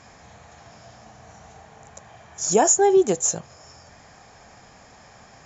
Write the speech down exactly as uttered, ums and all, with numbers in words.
ясно видеться